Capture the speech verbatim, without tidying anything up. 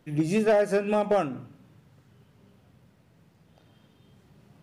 ડિજિટાઇઝેશનમાં પણ